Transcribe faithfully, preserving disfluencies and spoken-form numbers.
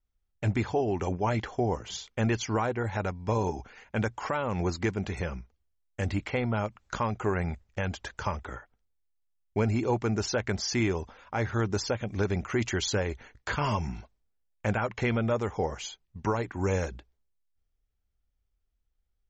And behold, a white horse, and its rider had a bow, and a crown was given to him. And he came out conquering and to conquer. When he opened the second seal, I heard the second living creature say, Come! And out came another horse, bright red.